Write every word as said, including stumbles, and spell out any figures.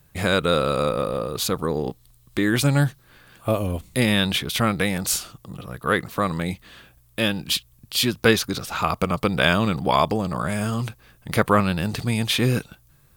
had uh, several beers in her. Uh-oh. And she was trying to dance, like right in front of me. And she, she was basically just hopping up and down and wobbling around and kept running into me and shit.